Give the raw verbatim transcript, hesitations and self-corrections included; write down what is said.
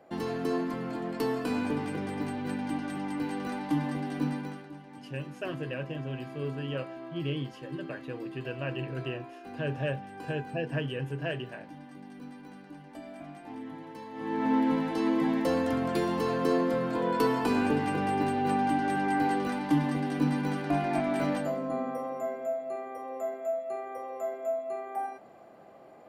前上次聊天的时候，你说是要一年以前的版权，我觉得那就有点太太太太太延迟太厉害了。